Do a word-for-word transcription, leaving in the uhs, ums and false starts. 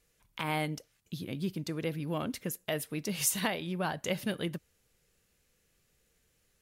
And, you know, you can do whatever you want because, as we do say, you are definitely the